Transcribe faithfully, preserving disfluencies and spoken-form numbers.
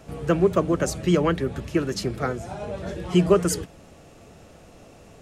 The Mutwa got a spear, wanted to kill the chimpanzee. He got the spear.